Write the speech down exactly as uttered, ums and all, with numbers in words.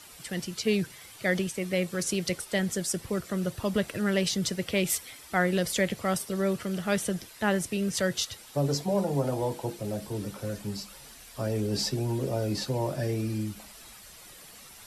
twenty-two. Gardaí say they've received extensive support from the public in relation to the case. Barry lives straight across the road from the house that, that is being searched. Well, this morning when I woke up and I pulled the curtains, I was seeing, I saw a